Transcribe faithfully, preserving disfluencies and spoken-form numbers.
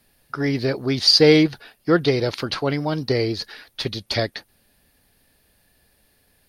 Agree that we save your data for twenty-one days to detect